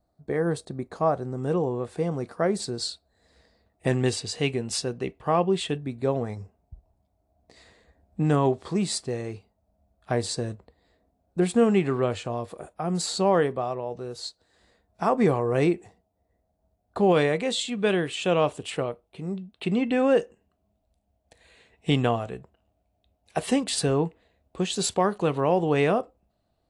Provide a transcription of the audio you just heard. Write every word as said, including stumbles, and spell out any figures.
embarrassed to be caught in the middle of a family crisis, and Missus Higgins said they probably should be going. "No, please stay," I said. "There's no need to rush off. I'm sorry about all this. I'll be all right. Coy, I guess you better shut off the truck. Can, can you do it?" He nodded. "I think so. Push the spark lever all the way up?"